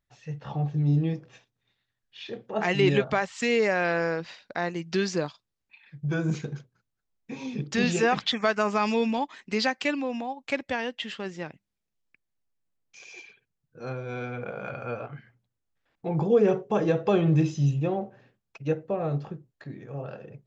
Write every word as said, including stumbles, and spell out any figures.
C'est trente minutes. Je sais pas Allez, si le euh, passé, euh, allez, deux heures. deux heures. Deux J'ai- heures, tu vas dans un moment. Déjà, quel moment, quelle période tu choisirais? euh, En gros, il n'y a pas, il y a pas une décision, il n'y a pas un truc que- ouais,